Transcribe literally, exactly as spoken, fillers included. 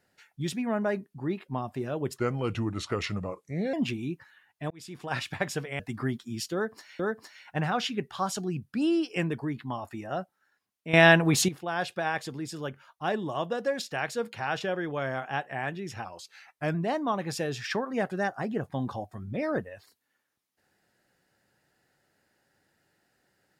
used to be run by Greek mafia, which then led to a discussion about Angie. And we see flashbacks of Angie, the Greek Easter, and how she could possibly be in the Greek mafia. And we see flashbacks of Lisa's like, I love that there's stacks of cash everywhere at Angie's house. And then Monica says, shortly after that, I get a phone call from Meredith.